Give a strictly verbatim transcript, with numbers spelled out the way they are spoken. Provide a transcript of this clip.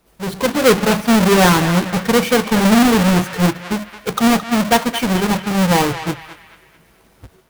Lo scopo dei prossimi due anni è crescere come numero di iscritti e come attività che ci vedono coinvolti.